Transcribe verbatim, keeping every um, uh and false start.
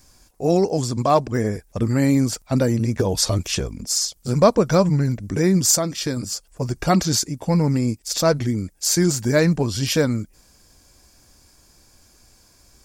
All of Zimbabwe remains under illegal sanctions. The Zimbabwe government blames sanctions for the country's economy struggling since their imposition